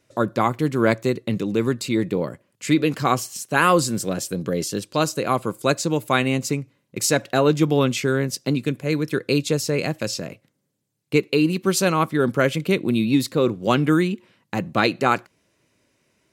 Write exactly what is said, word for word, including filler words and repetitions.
are doctor-directed and delivered to your door. Treatment costs thousands less than braces, plus they offer flexible financing, accept eligible insurance, and you can pay with your H S A F S A. Get eighty percent off your impression kit when you use code WONDERY at byte dot com.